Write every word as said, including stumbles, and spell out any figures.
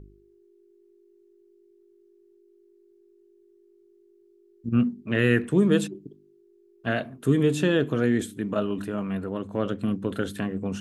Mm, E tu invece, eh, tu invece cosa hai visto di bello ultimamente? Qualcosa che mi potresti anche consigliare?